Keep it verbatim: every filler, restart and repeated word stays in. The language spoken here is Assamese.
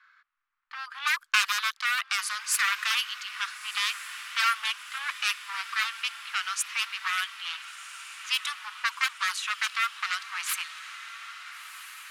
তগলক আদালতৰ এজন চৰকাৰী ইতিহাসবিদে তেওঁৰ মৃত্যুৰ এক বৈকল্পিক ক্ষণস্থায়ী বিৱৰণ দিয়ে, যিটো পোষকত বজ্ৰপাতৰ ফলত হৈছিল।